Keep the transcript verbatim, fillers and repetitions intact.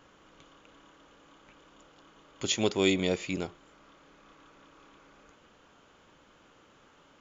почему твое имя афина